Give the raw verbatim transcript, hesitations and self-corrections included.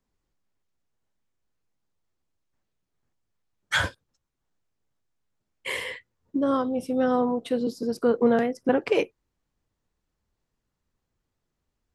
No, a mí sí me ha dado mucho susto esas cosas. Una vez, claro que